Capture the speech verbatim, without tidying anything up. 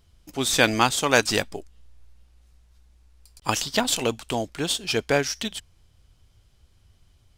positionnement sur la diapo. En cliquant sur le bouton plus, je peux ajouter du